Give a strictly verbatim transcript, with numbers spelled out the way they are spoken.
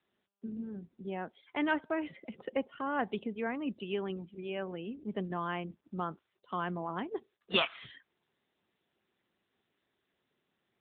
Mhm, yeah, and I suppose it's it's hard because you're only dealing really with a nine-month timeline. Yes.